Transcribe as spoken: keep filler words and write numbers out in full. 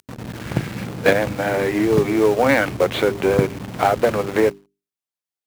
then uh, you, you'll win. But said, uh, I've been with the Vietnam